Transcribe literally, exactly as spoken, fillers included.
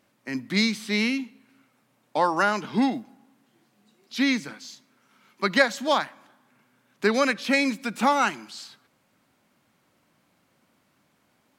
and B C are around who? Jesus. But guess what? They want to change the times.